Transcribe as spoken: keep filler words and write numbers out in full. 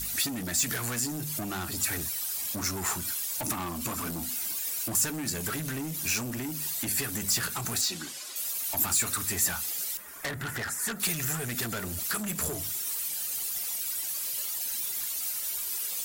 Pine et ma super voisine, on a un rituel. On joue au foot. Enfin, pas vraiment. On s'amuse à dribbler, jongler et faire des tirs impossibles. Enfin, surtout Tessa. Elle peut faire ce qu'elle veut avec un ballon, comme les pros.